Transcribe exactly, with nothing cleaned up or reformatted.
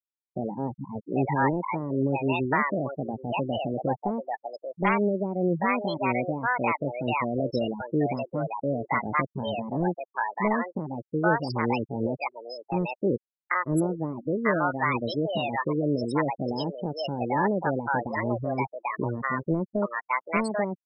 اطلاعات از اینترنت و مدیریت ارتباطات داخل کشور و نگرانی‌ها در مورد افزایش کنترل دولتی و قطع ارتباط کاربران با شبکه جهانی اینترنت افزود. اما وعده راه اندازی شبکه ملی اطلاعات تا پایان دولت در این حال محقق نشد و در